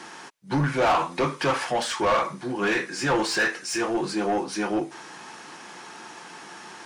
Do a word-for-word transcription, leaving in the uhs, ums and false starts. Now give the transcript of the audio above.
Boulevard Docteur François Bourret, zéro sept, zéro zéro zéro.